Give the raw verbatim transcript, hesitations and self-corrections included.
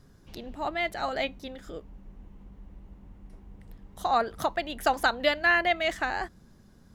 กินพ่อแม่จะเอาอะไรกินคือขอขอเป็นอีกสองสามเดือนหน้าได้ไหมคะ